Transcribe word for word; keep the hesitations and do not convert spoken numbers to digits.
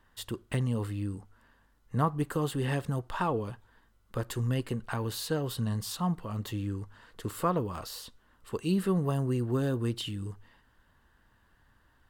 to any of you, not because we have no power, but to make ourselves an ensample unto you to follow us. For even when we were with you